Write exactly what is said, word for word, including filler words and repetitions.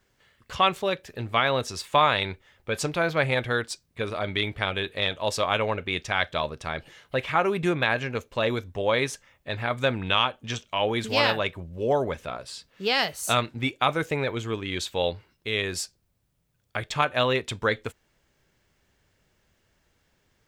Conflict and violence is fine, but sometimes my hand hurts because I'm being pounded, and also I don't want to be attacked all the time. Like, how do we do imaginative play with boys and have them not just always yeah. want to, like, war with us? Yes. Um, the other thing that was really useful is I taught Elliot to break the